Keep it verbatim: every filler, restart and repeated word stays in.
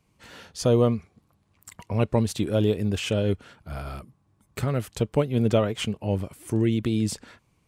So um, I promised you earlier in the show uh, kind of to point you in the direction of freebies.